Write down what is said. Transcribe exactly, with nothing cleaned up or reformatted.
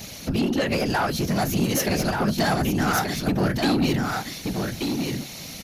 வீட்டில் இருக்க எல்லா விஷயத்தையும் நான் சீரியஸ் கணக்கில் கொடுத்தேன் அப்படின்னா இப்போ ஒரு டிவி இப்போ ஒரு டிவி